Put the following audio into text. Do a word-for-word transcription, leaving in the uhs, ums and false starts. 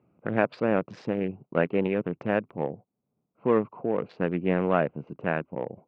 Perhaps I ought to say, like any other tadpole, for of course I began life as a tadpole.